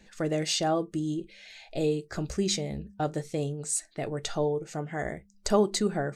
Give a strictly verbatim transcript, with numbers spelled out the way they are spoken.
for there shall be a completion of the things that were told from her, told to her